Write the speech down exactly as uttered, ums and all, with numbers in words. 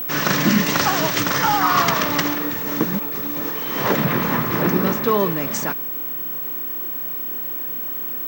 We must all make sacrifices.